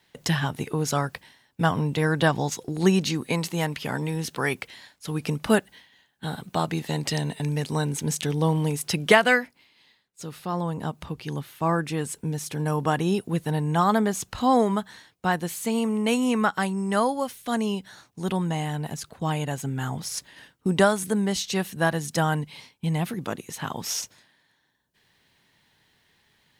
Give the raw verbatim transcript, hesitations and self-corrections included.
to have the Ozark Mountain Daredevils lead you into the N P R news break so we can put uh, Bobby Vinton and Midland's Mister Lonely's together. So following up Pokey Lafarge's Mister Nobody with an anonymous poem by the same name, I know a funny little man as quiet as a mouse who does the mischief that is done in everybody's house.